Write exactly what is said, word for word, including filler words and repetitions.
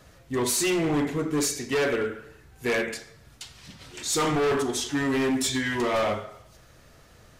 You'll see when we put this together that some boards will screw into uh,